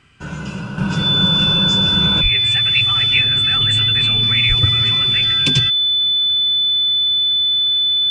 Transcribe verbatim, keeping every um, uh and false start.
In seventy-five years, they'll listen to this old radio commercial and think...